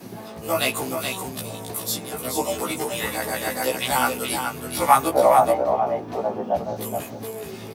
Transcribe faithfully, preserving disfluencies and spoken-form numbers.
Non è come, non è come consigliare, con un po' di morire, terminandoli, trovando, trovando,